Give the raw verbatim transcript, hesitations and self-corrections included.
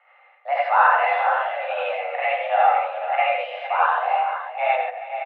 Le squadre sono suddivise in tre gironi di tredici squadre e